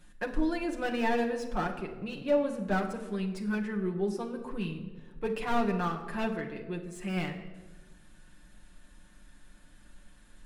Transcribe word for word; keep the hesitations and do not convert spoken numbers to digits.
and pulling his money out of his pocket, Mitya was about to fling two hundred rubles on the queen, but Kalganov covered it with his hand.